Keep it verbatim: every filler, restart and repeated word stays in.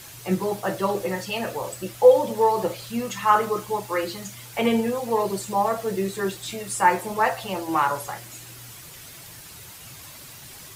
in both adult entertainment worlds. The old world of huge Hollywood corporations and a new world of smaller producers, tube sites, and webcam model sites.